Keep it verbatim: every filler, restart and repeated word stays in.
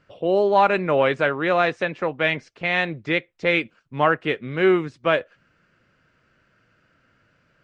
whole lot of noise. I realize central banks can dictate market moves, but